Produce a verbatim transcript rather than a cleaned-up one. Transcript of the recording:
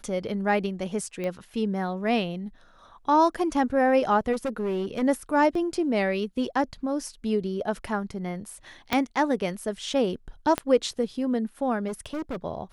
in writing the history of female reign, all contemporary authors agree in ascribing to Mary the utmost beauty of countenance and elegance of shape of which the human form is capable,